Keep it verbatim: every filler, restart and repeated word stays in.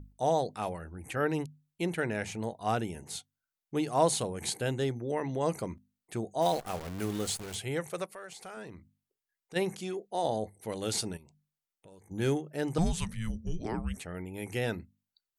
all our returning international audience. We also extend a warm welcome to all our new listeners here for the first time. Thank you all for listening, both new and those of you who are returning again.